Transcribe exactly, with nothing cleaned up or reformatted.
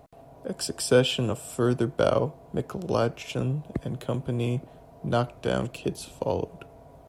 A succession of further Bow, McLachlan and Company knockdown kits followed.